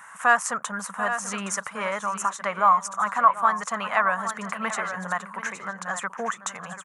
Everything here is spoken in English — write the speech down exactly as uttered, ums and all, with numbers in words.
First symptoms of her disease appeared on Saturday last. I cannot find that any error has been committed in the medical treatment as reported to me.